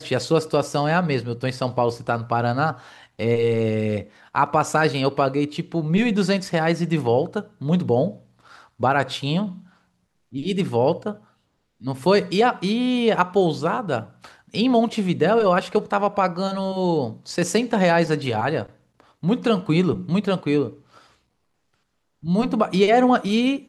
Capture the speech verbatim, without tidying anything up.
a sua situação é a mesma. Eu tô em São Paulo, você tá no Paraná. É, A passagem eu paguei tipo mil e duzentos reais e de volta. Muito bom. Baratinho. E de volta. Não foi? E a, e a pousada em Montevidéu, eu acho que eu tava pagando sessenta reais a diária. Muito tranquilo, muito tranquilo. Muito ba... E era uma. E